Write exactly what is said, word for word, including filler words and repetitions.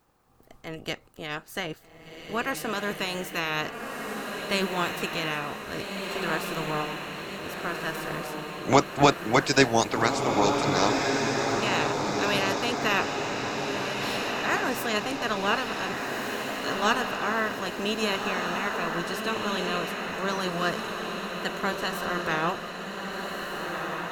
and get, you know, safe. What are some other things that they want to get out, like, to the rest of the world, these protesters? What what what do they want the rest of the world to know? Yeah, I mean, I think that honestly, I think that a lot of uh, a lot of our like media here in America, we just don't really know really what the protests are about.